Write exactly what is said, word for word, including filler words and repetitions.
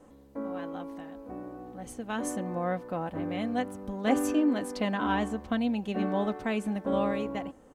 Oh, I love that. Less of us and more of God. Amen. Let's bless him. Let's turn our eyes upon him and give him all the praise and the glory that